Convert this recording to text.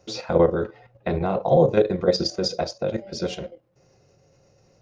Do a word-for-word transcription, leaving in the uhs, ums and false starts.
however, and not all of it embraces this aesthetic position.